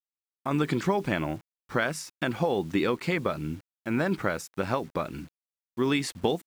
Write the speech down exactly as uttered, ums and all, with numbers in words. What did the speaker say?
On the control panel, press and hold the OK button and then press the Help button. Release both